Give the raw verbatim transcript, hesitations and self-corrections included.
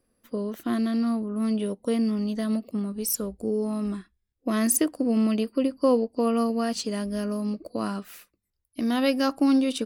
obufaanana obulungi okwenuuniramu ku mubisi oguwooma. Wansi ku bumuli kuliko obukoola obwa kiragala omukwafu. Emabega ku njuki